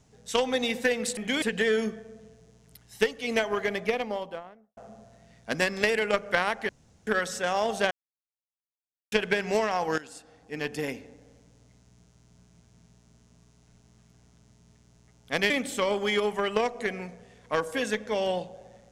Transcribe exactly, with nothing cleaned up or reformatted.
So many things to do, to do, thinking that we're going to get them all done, and then later look back at ourselves that should have been more hours in a day. And in doing so, we overlook in our physical